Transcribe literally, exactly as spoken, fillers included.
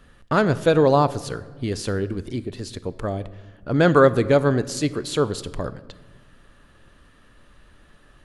"I'm a federal officer," he asserted with egotistical pride, "a member of the government's Secret Service Department."